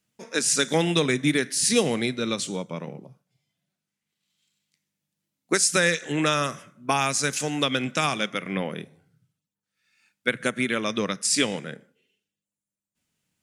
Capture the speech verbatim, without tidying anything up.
e secondo le direzioni della sua parola. Questa è una base fondamentale per noi, per capire l'adorazione.